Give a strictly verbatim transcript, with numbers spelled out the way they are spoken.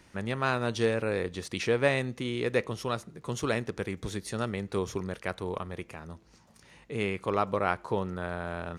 Media manager, gestisce eventi ed è consula- consulente per il posizionamento sul mercato americano e collabora con uh,